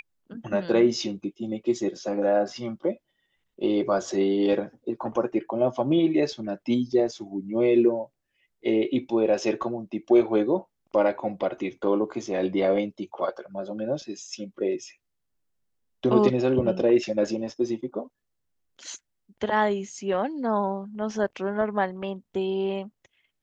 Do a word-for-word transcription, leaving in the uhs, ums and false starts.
una uh-huh. tradición que tiene que ser sagrada siempre, eh, va a ser el compartir con la familia, su natilla, su buñuelo, eh, y poder hacer como un tipo de juego para compartir todo lo que sea el día veinticuatro, más o menos es siempre ese. ¿Tú no tienes alguna Okay. tradición así en específico? Tradición, no. Nosotros normalmente